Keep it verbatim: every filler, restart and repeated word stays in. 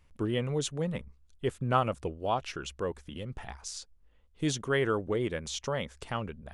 Brienne was winning, if none of the Watchers broke the impasse. His greater weight and strength counted now.